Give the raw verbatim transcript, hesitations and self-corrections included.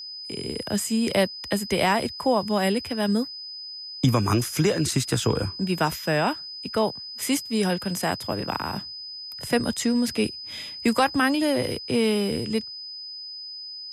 øh, at sige, at altså, det er et kor, hvor alle kan være med. I var mange flere end sidst, jeg så jer? Vi var fyrre i går. Sidst vi holdt koncert, tror vi var femogtyve måske. Vi kunne godt mangle øh, lidt